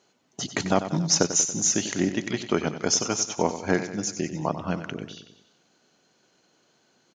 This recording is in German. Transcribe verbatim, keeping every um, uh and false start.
Die Knappen setzten sich lediglich durch ein besseres Torverhältnis gegen Mannheim durch.